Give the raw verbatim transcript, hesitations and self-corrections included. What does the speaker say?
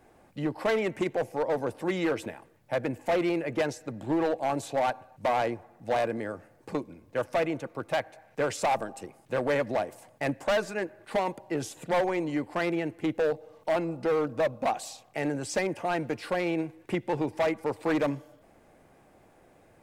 The Ukrainian people for over three years now have been fighting against the brutal onslaught by Vladimir Putin. They're fighting to protect their sovereignty, their way of life. And President Trump is throwing the Ukrainian people under the bus and at the same time betraying people who fight for freedom